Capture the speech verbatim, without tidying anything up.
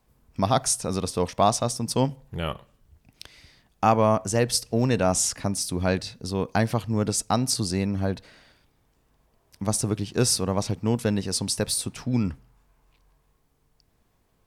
magst, also dass du auch Spaß hast und so. Ja. Aber selbst ohne das kannst du halt so einfach nur das anzusehen, halt, was da wirklich ist oder was halt notwendig ist, um Steps zu tun.